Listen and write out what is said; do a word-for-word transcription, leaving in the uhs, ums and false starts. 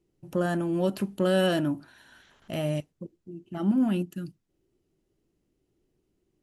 plano, um outro plano, é, complica muito.